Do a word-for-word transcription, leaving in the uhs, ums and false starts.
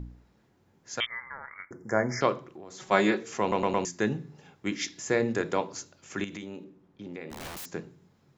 A gunshot was fired from a distance, which sent the dogs fleeing in an instant.